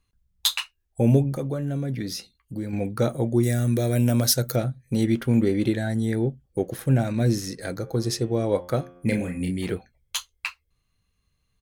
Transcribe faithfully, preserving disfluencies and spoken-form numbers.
Omugga gwa Namajuzi gwe mugga oguyamba bannamasaka n'ebitundu ebiriraanyeewo okufuna amazzi agakozesebwa awaka ne mu nnimiro.